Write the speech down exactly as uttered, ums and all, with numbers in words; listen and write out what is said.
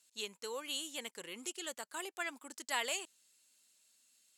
என் தோழி எனக்கு ரெண்டு கிலோ தக்காளி பழம் கொடுத்துட்டாளே.